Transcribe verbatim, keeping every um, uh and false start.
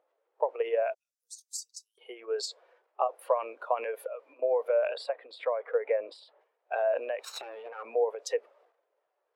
probably at City, he was up front, kind of more of a, a second striker against, uh, next to, you know, more of a tip